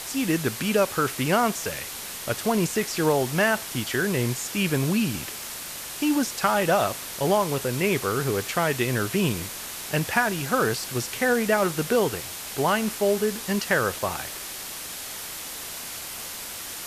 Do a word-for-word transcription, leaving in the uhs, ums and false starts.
proceeded to beat up her fiancé, a twenty-six-year-old math teacher named Stephen Weed. He was tied up, along with a neighbor who had tried to intervene, and Patty Hearst was carried out of the building, blindfolded and terrified.